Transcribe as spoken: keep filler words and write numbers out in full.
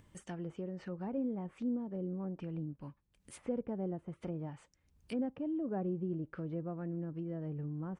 establecieron su hogar en la cima del monte Olimpo, cerca de las estrellas. En aquel lugar idílico llevaban una vida de lo más